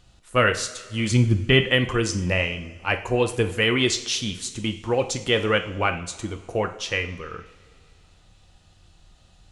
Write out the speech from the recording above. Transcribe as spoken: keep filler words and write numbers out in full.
First, using the dead emperor's name, I caused the various chiefs to be brought together at once to the court chamber.